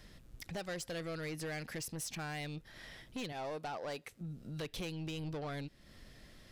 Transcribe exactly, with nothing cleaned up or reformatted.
that verse that everyone reads around Christmas time, you know, about like the king being born.